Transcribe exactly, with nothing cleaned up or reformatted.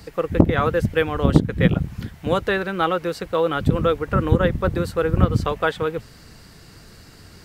ಕೊರಕಕ್ಕೆ ಯಾವುದೇ ಸ್ಪ್ರೇ ಮಾಡೋ ಅವಶ್ಯಕತೆ ಇಲ್ಲ. ಮೂವತ್ತೈದರಿಂದ ನಲವತ್ತು ದಿವಸಕ್ಕೆ ಅವನ್ನ ಹಚ್ಕೊಂಡು ಹೋಗಿಬಿಟ್ರೆ ನೂರ ಇಪ್ಪತ್ತು ದಿವಸವರೆಗೂ ಅದು ಸಾವಕಾಶವಾಗಿ